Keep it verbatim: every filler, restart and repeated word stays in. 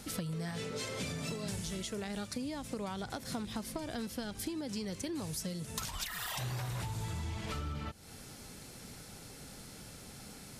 فينا. والجيش العراقي يعثر على أضخم حفار أنفاق في مدينة الموصل.